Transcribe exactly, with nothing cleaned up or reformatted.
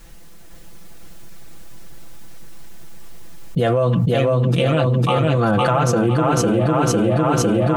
Dạ vâng, dạ vâng, em là em là mà có sự có sự có sự có sự có sự